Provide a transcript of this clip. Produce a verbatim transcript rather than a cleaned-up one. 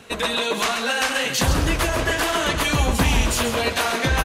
दिल वाला नहीं